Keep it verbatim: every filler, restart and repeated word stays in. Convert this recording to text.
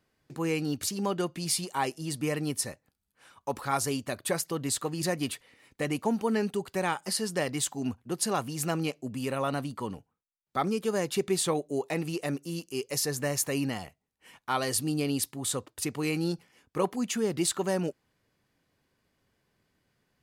připojení přímo do P C I E sběrnice. Obcházejí tak často diskový řadič, tedy komponentu, která S S D diskům docela významně ubírala na výkonu. Paměťové čipy jsou u N V M e i S S D stejné, ale zmíněný způsob připojení propůjčuje diskovému